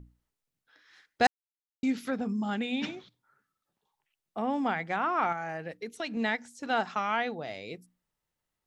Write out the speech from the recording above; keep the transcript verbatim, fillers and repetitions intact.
Thank you for the money. Oh my God. It's like next to the highway. It's